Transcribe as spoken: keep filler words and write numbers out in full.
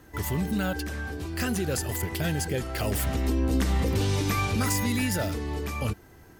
gefunden hat, kann sie das auch für kleines Geld kaufen. Mach's wie Lisa und